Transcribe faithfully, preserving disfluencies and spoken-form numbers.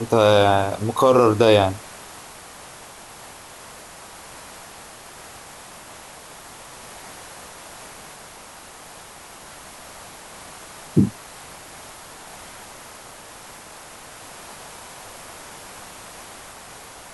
انت مقرر ده يعني؟